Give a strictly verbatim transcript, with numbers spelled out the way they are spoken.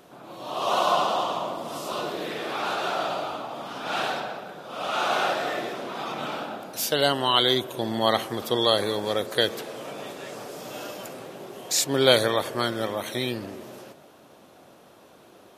السلام عليكم ورحمة الله وبركاته. بسم الله الرحمن الرحيم.